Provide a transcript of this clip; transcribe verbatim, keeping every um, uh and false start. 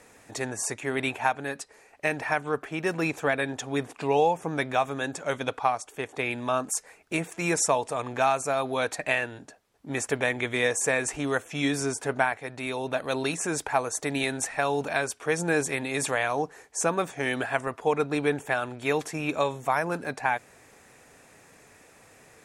in the Security Cabinet and have repeatedly threatened to withdraw from the government over the past fifteen months if the assault on Gaza were to end. Mister Ben-Gvir says he refuses to back a deal that releases Palestinians held as prisoners in Israel, some of whom have reportedly been found guilty of violent attacks.